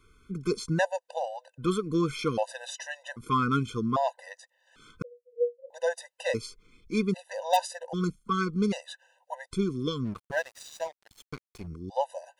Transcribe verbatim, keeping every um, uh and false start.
that's never pulled doesn't go short in a stringent financial market. Without a kiss, even if it lasted only five minutes, would be too long for any self-respecting lover.